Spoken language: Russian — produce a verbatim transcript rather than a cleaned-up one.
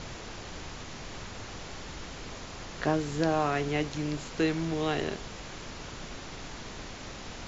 Казань, одиннадцатое мая.